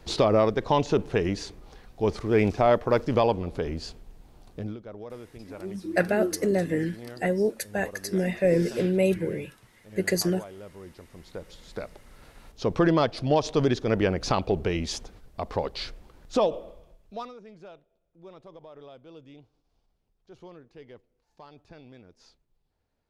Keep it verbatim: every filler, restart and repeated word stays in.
Start out at the concept phase, go through the entire product development phase, and look at what are the things that I need to do. About eleven, I walked back to my home in Maybury because not. I leverage them from step to step. So pretty much most of it is going to be an example-based approach. So one of the things that we're going to talk about reliability, just wanted to take a fun ten minutes